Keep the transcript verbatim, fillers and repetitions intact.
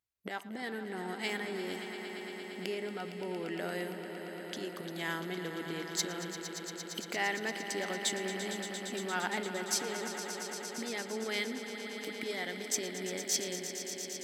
Dok bene onongo en aye gedo mabor loyo ki kunyao me lobo del con. I kare ma kityeko cweyone i mwaka alip acel mia abungwen ki pyera abicel wiye acel.